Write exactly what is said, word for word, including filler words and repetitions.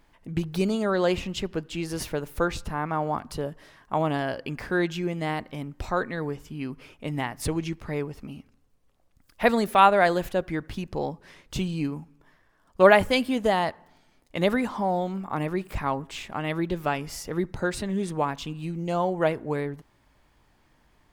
beginning a relationship with Jesus for the first time, I want to I want to encourage you in that and partner with you in that. So would you pray with me? Heavenly Father, I lift up your people to you. Lord, I thank you that in every home, on every couch, on every device, every person who's watching, you know right where